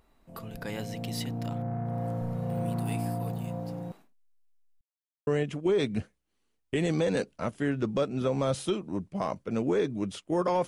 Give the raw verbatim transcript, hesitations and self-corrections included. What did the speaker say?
Kolika jazyky světa umí dvojich chodit. Inch wig. Any minute, I feared the buttons on my suit would pop and the wig would squirt off